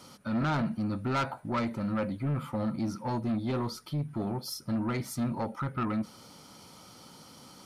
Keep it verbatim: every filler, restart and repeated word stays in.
A man in a black, white and red uniform is holding yellow ski poles and racing or preparing.